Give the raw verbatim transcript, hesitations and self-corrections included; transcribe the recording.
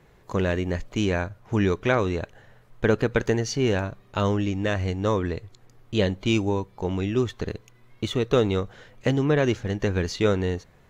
con la dinastía Julio-Claudia, pero que pertenecía a un linaje noble y antiguo como ilustre, y Suetonio enumera diferentes versiones